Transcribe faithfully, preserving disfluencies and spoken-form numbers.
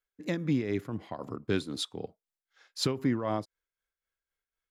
M B A from Harvard Business School. Sophie Ross